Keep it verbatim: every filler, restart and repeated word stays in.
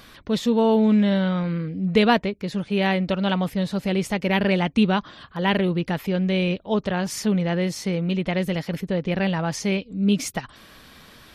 pues hubo un um, debate que surgía en torno a la moción socialista que era relativa a la reubicación de otras unidades eh, militares del Ejército de Tierra en la base mixta.